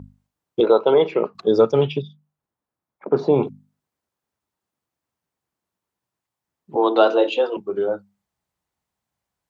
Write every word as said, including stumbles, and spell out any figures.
Exatamente, ó, exatamente isso. Tipo assim, O do atletismo, tá ligado?